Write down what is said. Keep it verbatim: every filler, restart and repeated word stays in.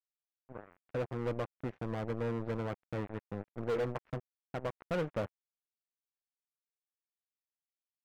telefonda baktıysa madem onun üzerine vakit ayırıyorsunuz. Burada ben baksam bakarız da